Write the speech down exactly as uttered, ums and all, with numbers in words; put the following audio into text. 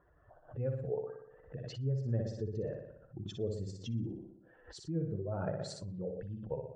Therefore, that he has met the death which was his due, spared the lives of your people.